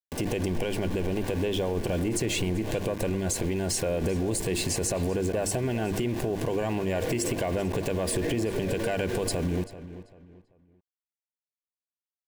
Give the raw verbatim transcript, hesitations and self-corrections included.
din prejmeri devenite deja o tradiție și invit pe toată lumea să vină să deguste și să savureze. De asemenea, în timpul programului artistic avem câteva surprize, printre care poți să